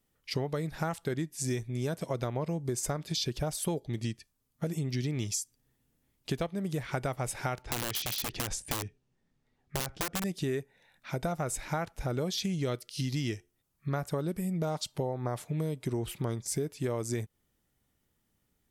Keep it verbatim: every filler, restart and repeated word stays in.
شما با این حرف دارید ذهنیت آدما رو به سمت شکست سوق میدید، ولی اینجوری نیست. کتاب نمیگه هدف از هر تلاشی شکسته. مطلب اینه که هدف از هر تلاشی یادگیریه. مطالب این بخش با مفهوم گروث مایندست یا ذهن